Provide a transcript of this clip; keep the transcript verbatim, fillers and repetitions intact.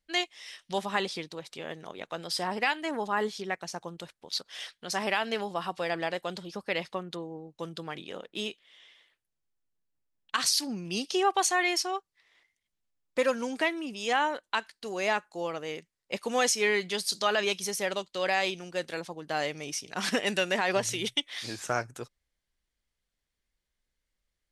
grande, vos vas a elegir tu vestido de novia. Cuando seas grande, vos vas a elegir la casa con tu esposo. Cuando seas grande, vos vas a poder hablar de cuántos hijos querés con tu, con tu marido. Y asumí que iba a pasar eso, pero nunca en mi vida actué acorde. Es como decir, yo s- toda la vida quise ser doctora y nunca entré a la facultad de medicina. ¿Entendés? Algo así. Ujú. Exacto.